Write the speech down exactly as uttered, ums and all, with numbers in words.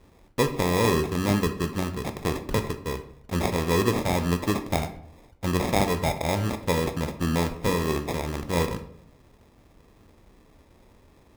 First however, the member did not of course perfectly, and that a road of hard liquid fat, and decided that all his clothes must be most thoroughly drawn and broken.